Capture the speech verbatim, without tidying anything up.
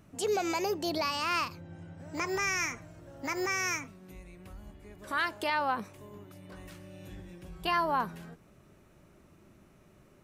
जी मम्मा ने दिलाया है। मम्मा मम्मा। हाँ क्या हुआ क्या हुआ?